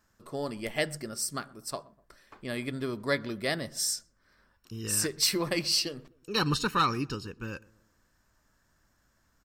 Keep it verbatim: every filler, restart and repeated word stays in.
the corner, your head's going to smack the top. You know, you're going to do a Greg Louganis yeah. situation. Yeah, Mustafa Ali does it, but